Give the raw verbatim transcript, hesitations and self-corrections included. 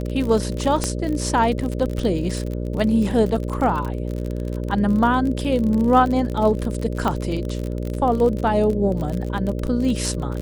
He was just in sight of the place when he heard a cry, and a man came running out of the cottage, followed by a woman and a policeman.